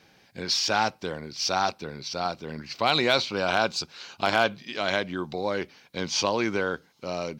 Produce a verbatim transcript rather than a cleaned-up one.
And it sat there and it sat there and it sat there. And finally yesterday I had I had I had your boy and Sully there uh,